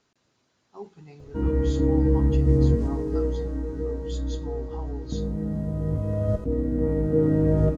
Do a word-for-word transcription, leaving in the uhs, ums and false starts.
Opening removes small objects, while closing removes small holes.